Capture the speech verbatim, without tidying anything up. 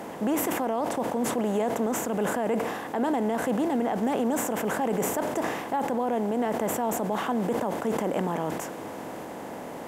بسفارات وقنصليات مصر بالخارج أمام الناخبين من أبناء مصر في الخارج السبت اعتبارا من التاسعة صباحا بتوقيت الإمارات.